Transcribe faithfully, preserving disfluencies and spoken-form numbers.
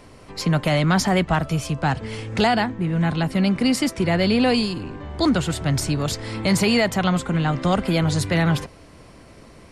sino que además ha de participar. Clara vive una relación en crisis, tira del hilo y puntos suspensivos. Enseguida charlamos con el autor, que ya nos espera en nuestro...